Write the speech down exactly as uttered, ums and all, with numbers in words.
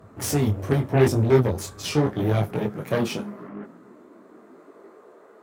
See pre-poison levels shortly after application.